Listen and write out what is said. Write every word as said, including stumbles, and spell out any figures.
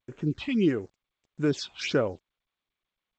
to continue this show.